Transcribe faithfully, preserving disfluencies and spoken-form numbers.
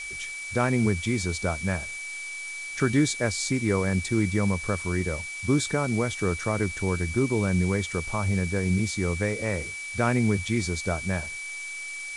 dining with jesus dot net. Traduce este sitio en tu idioma preferido, busca nuestro traductor de Google en nuestra página de inicio va, dining with jesus dot net.